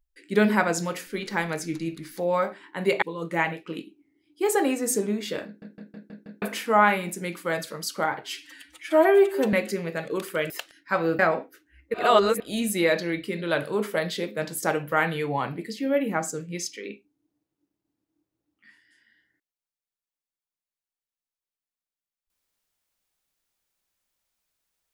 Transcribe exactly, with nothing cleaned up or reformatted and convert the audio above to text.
You don't have as much free time as you did before, and they grow organically. Here's an easy solution. Of trying to make friends from scratch. Try reconnecting with an old friend. Have a help. It's always easier to rekindle an old friendship than to start a brand new one because you already have some history.